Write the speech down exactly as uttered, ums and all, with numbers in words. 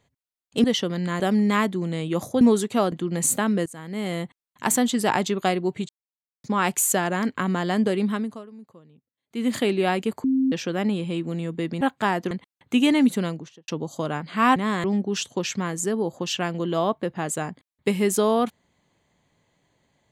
این دشو به ندم ندونه یا خود موضوع که دونستن بزنه اصلا چیز عجیب غریب و پیچ. ما اکثرا عملا داریم همین کارو میکنیم. دیدین خیلی اگه کشته شدن یه حیوانی رو ببینن قدر دیگه نمیتونن گوشتشو بخورن. هر نه اون گوشت خوشمزه و خوش رنگ و لعاب بپزن به هزار